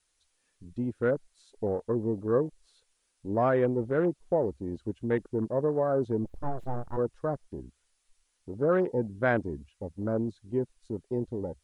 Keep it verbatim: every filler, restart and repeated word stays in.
Defects or overgrowths lie in the very qualities which make them otherwise imposing or attractive, the very advantage of men's gifts of intellect